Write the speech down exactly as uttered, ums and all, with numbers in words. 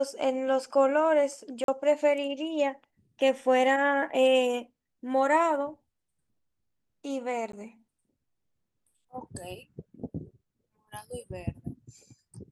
en los colores, yo preferiría que fuera eh, morado y verde. Ok, morado y verde.